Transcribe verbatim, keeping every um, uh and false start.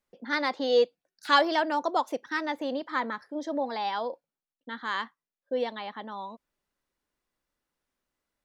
สิบห้านาทีคราวที่แล้วน้องก็บอกสิบห้านาทีนี่ผ่านมาครึ่งชั่วโมงแล้วนะคะคือยังไงอะคะน้อง